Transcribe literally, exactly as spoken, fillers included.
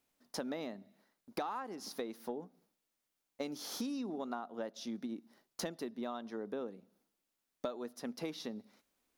to man. God is faithful, and he will not let you be tempted beyond your ability. But with temptation,